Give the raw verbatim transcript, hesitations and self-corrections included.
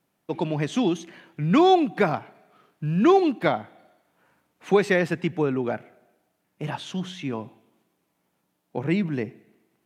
como Jesús, nunca, nunca fuese a ese tipo de lugar. Era sucio, horrible.